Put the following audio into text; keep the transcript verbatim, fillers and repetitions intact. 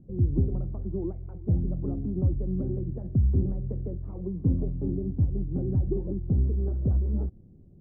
With the motherfuckers roll like us, Singapore, Pinoy, and Malaysian. United, that's how we do. In them Chinese, Malayo, we shaking up the